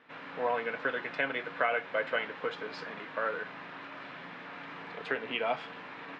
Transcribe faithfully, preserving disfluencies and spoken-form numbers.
we're only going to further contaminate the product by trying to push this any farther. So I'll turn the heat off.